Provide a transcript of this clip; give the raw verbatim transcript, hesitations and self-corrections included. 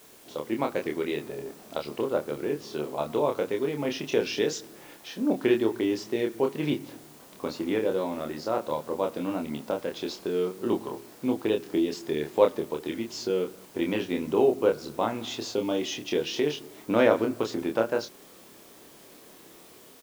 sau prima categorie de ajutor, dacă vreți, a doua categorie mai și cerșesc și nu cred eu că este potrivit. Consilierii au analizat, au aprobat în unanimitate acest lucru. Nu cred că este foarte potrivit să primești din două părți bani și să mai și cerșești, noi având posibilitatea